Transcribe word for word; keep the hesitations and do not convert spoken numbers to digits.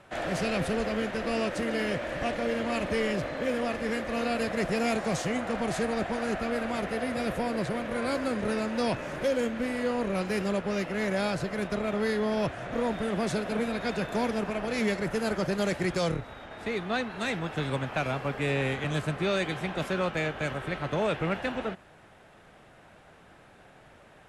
Es absolutamente todo Chile. Acá viene Martins. Viene Martins dentro del área. Cristian Arcos. cinco por cero después de esta. Viene Martins. Línea de fondo. Se va enredando. Enredando el envío. Raldés no lo puede creer. Ah, se quiere enterrar vivo. Rompe el fallo. Termina la cancha. Es córner para Bolivia. Cristian Arcos, tenor escritor. Sí, no hay, no hay mucho que comentar, ¿eh? Porque en el sentido de que el cinco a cero te, te refleja todo. El primer tiempo te...